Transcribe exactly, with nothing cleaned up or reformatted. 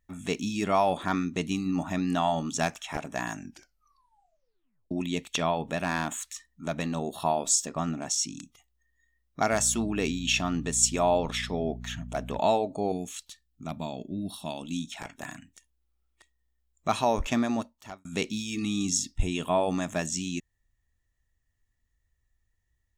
وی را هم بدین مهم نامزد کردند. رسول یک جا برفت و به نوخاستگان رسید و رسول ایشان بسیار شکر و دعا گفت و با او خالی کردند. و حاکم مطوعی نیز پیغام وزیر